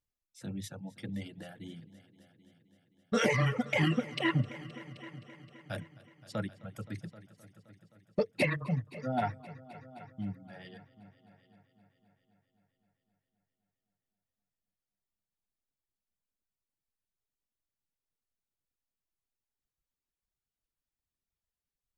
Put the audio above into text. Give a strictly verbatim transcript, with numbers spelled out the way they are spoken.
Sebisa mungkin dihindari. Ay, sorry, batuk dikit. Ah, hmm, ya, ya.